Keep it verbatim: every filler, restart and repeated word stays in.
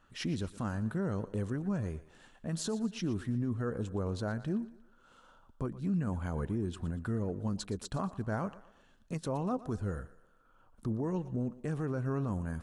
She's a fine girl every way, and so would you if you knew her as well as I do. But you know how it is when a girl once gets talked about. It's all up with her. The world won't ever let her alone after.